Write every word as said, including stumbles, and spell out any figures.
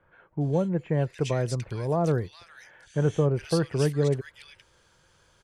who won the chance to buy them through a lottery. Minnesota's first regulated